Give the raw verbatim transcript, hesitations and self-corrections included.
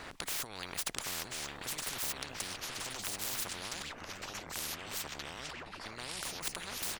But surely, Mister Crunch, have you considered the probable laws of life? The probable laws of life? Your main course, perhaps?